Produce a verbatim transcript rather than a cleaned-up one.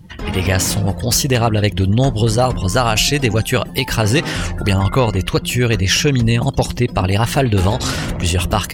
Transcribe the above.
Les dégâts sont considérables avec de nombreux arbres arrachés, des voitures écrasées ou bien encore des toitures et des cheminées emportées par les rafales de vent. Plusieurs parcs